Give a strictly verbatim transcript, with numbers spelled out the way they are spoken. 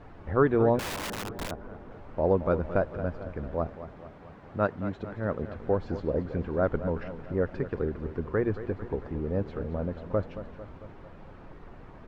hurried along, followed by the fat domestic in black. Not used apparently to force his legs into rapid motion, he articulated with the greatest difficulty in answering my next question.